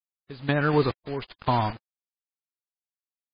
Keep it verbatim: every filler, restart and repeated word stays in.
His manner was a forced calm.